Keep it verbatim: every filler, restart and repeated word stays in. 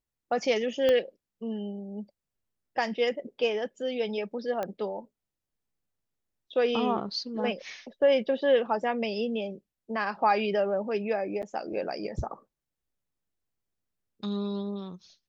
而且就是嗯，感觉给的资源也不是很多，所以哦，是吗？每所以就是好像每一年拿华语的人会越来越少，越来越少。嗯，